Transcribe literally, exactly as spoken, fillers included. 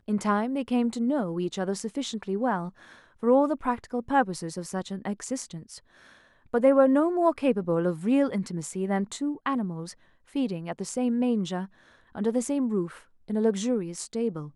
In time they came to know each other sufficiently well for all the practical purposes of such an existence, but they were no more capable of real intimacy than two animals feeding at the same manger, under the same roof, in a luxurious stable.